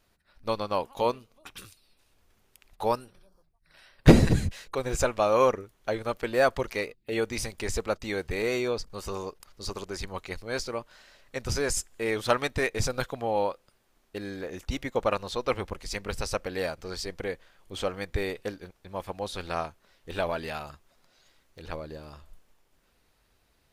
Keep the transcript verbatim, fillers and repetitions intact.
No, no, no, con, con, con El Salvador. Hay una pelea porque ellos dicen que este platillo es de ellos, nosotros, nosotros decimos que es nuestro. Entonces, eh, usualmente ese no es como el, el típico para nosotros, pues, porque siempre está esa pelea. Entonces siempre, usualmente, el, el más famoso es la, es la baleada. Es la baleada.